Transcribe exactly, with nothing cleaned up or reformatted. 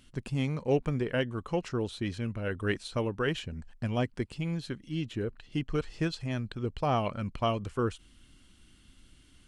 The king opened the agricultural season by a great celebration, and like the kings of Egypt, he put his hand to the plow and plowed the first